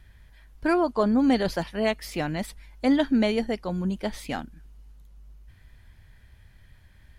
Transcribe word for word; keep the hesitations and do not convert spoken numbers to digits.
provocó numerosas reacciones en los medios de comunicación.